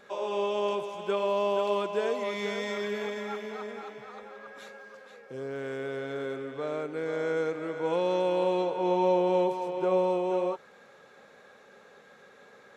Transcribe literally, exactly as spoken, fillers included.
افتاده ای اربن اربا